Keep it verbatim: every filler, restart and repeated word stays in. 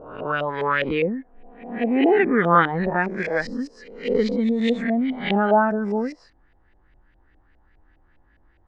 Well, my dear, have you ever mind about the dresses? Continued Miss Bennet in a louder voice.